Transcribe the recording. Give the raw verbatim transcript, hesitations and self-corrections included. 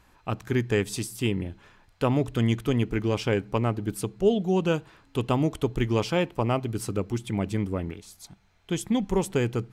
открытая в системе. Тому, кто никто не приглашает, понадобится полгода, то тому, кто приглашает, понадобится, допустим, один-два месяца. То есть, ну, просто это